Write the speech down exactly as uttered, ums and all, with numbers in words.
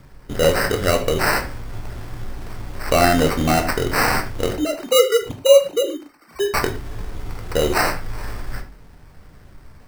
You guys could help us find as much as, as because